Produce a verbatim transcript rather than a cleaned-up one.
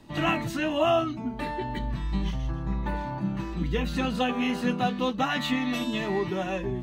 аттракцион, где все зависит от удачи или неудачи.